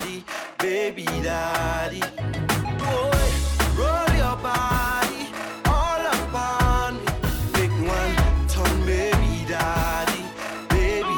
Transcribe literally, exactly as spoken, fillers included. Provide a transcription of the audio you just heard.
daddy, baby daddy. Boy, roll your body all upon me. Big one, turn baby daddy, baby